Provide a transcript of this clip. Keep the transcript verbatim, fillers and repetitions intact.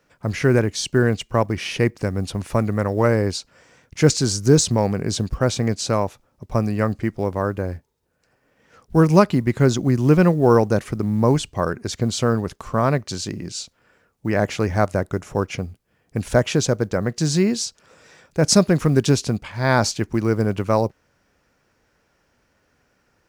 I'm sure that experience probably shaped them in some fundamental ways, just as this moment is impressing itself upon the young people of our day. We're lucky because we live in a world that for the most part is concerned with chronic disease. We actually have that good fortune. Infectious epidemic disease? That's something from the distant past if we live in a developed